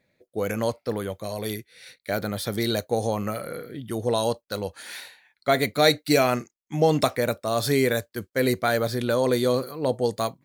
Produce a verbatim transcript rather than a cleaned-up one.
joukkueiden ottelu, joka oli käytännössä Ville Kohon juhlaottelu. Kaiken kaikkiaan monta kertaa siirretty pelipäivä sille oli jo lopulta